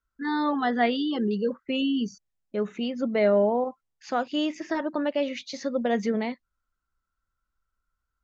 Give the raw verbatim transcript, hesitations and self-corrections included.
Não, mas aí, amiga, eu fiz. Eu fiz o B O, só que você sabe como é que é a justiça do Brasil, né?